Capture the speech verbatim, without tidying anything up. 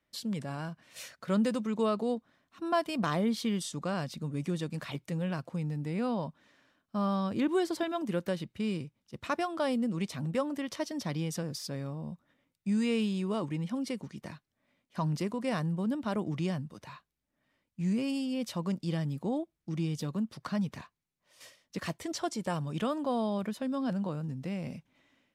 습니다. 그런데도 불구하고 한마디 말 실수가 지금 외교적인 갈등을 낳고 있는데요. 어, 일부에서 설명드렸다시피 이제 파병가 있는 우리 장병들을 찾은 자리에서였어요. 유에이와 우리는 형제국이다. 형제국의 안보는 바로 우리의 안보다. 유에이의 적은 이란이고 우리의 적은 북한이다. 이제 같은 처지다. 뭐 이런 거를 설명하는 거였는데